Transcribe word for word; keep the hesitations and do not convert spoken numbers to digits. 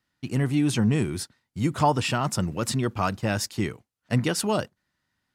The interviews or news, you call the shots on what's in your podcast queue. And guess what?